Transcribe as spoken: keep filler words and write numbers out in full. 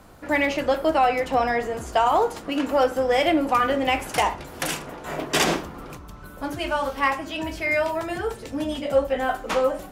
Your printer should look with all your toners installed. We can close the lid and move on to the next step. Once we have all the packaging material removed, we need to open up both